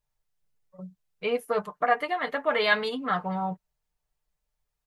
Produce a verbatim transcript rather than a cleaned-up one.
Y fue p- prácticamente por ella misma, como